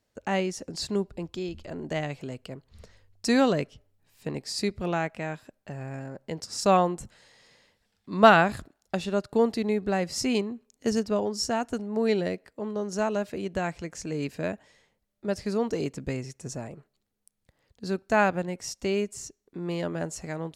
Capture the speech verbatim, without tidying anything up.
ijs en snoep en cake en dergelijke. Tuurlijk, vind ik super lekker, uh, interessant. Maar als je dat continu blijft zien, is het wel ontzettend moeilijk om dan zelf in je dagelijks leven met gezond eten bezig te zijn. Dus ook daar ben ik steeds meer mensen gaan